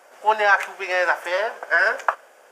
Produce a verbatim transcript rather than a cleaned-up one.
On est à couper les affaires, hein?